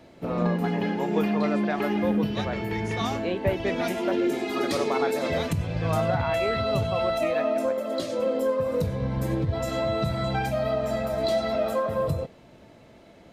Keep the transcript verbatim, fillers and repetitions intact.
মানে মঙ্গল শোভাযাত্রায় আমরা শো করতে পারি, এই টাইপের জিনিসটা মনে করো বানাতে হবে। তো আমরা আগেই খবর দিয়ে রাখতে পারি।